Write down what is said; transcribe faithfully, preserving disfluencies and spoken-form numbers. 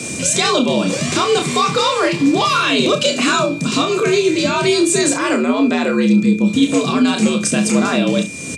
Skeleboy, come the fuck over it. Why? Look at how hungry the audience is. I don't know, I'm bad at reading people. People are not books, that's what I always...